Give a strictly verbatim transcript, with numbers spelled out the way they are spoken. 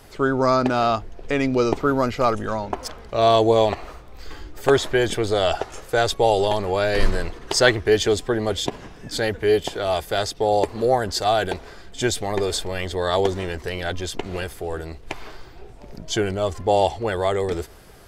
Three-run uh, inning with a three-run shot of your own. Uh, well, first pitch was a fastball along the way, and then second pitch it was pretty much the same pitch, uh, fastball more inside, and it's just one of those swings where I wasn't even thinking. I just went for it, and soon enough the ball went right over the